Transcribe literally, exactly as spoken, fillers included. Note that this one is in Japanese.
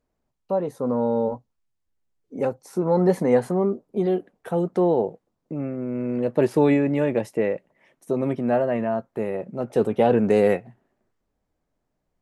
ぱりその、安物ですね。安物入れ買うと、うーん、やっぱりそういう匂いがして、ちょっと飲む気にならないなってなっちゃう時あるんで、